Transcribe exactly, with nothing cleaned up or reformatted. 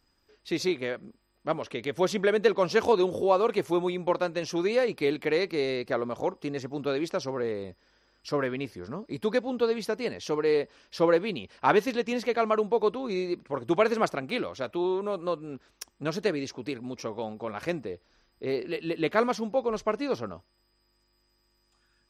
Sí, sí, que vamos, que, que fue simplemente el consejo de un jugador que fue muy importante en su día y que él cree que, que a lo mejor tiene ese punto de vista sobre, sobre Vinicius, ¿no? ¿Y tú qué punto de vista tienes sobre, sobre Vini? A veces le tienes que calmar un poco tú, y, porque tú pareces más tranquilo, o sea, tú no, no, no se te ve discutir mucho con, con la gente. Eh, ¿le, ¿Le calmas un poco en los partidos o no?